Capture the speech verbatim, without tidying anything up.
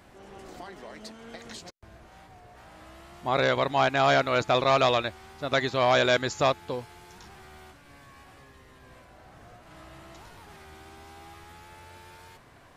Mario varmaan ennen ajanut edes tällä radalla, niin sen takia se ajelee missä sattuu.